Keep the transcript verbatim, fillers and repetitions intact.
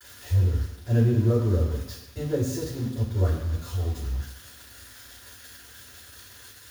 Heather, and a new rug around it, in they set him upright in the cauldron.